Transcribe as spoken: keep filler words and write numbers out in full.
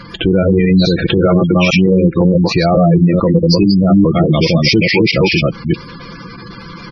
która jest, która ma być niekomercjalna i niekomercyjna, ponieważ nasza przyszłość